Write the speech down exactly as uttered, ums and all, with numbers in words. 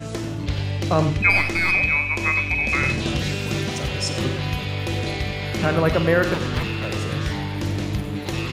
Um, kind of like American.